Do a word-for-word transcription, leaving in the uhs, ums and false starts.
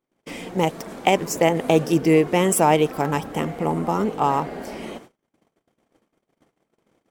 Mert ebben egy időben zajlik a nagy templomban a